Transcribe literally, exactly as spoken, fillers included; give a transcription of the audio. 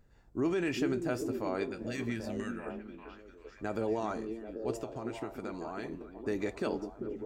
Reuven and Shimon testify that Levi is a murderer. Now they're lying. What's the punishment for them lying? They get killed.